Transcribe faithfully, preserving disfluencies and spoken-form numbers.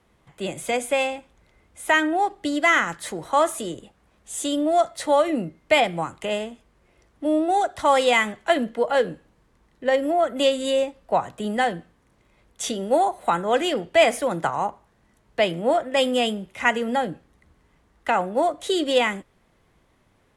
点说说，三月比娃出好时，四月初运百满家，五月太阳恩不恩，六月烈日挂电冷，七月黄罗柳百算大，八月零零卡流冷，九月气温